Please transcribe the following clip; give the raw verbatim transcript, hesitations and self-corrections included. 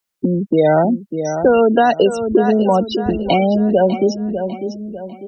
Yeah. Yeah. So that is pretty much the end of this